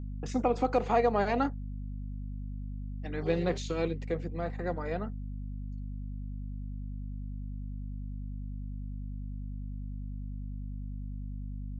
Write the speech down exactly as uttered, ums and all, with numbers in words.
بس انت بتفكر في حاجه معينه؟ يعني بما انك السؤال، انت كان في دماغك حاجه معينه؟